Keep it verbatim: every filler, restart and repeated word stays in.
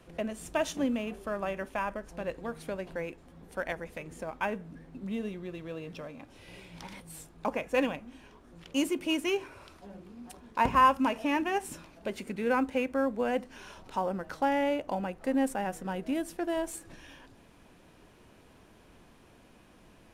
and it's specially made for lighter fabrics, but it works really great for everything. So I'm really, really, really enjoying it. And it's, okay, so anyway, easy peasy. I have my canvas, but you could do it on paper, wood, polymer clay. Oh my goodness, I have some ideas for this.